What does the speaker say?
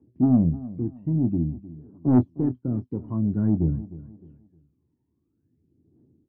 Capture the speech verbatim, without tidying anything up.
peace, certainty, or steadfast upon guidance.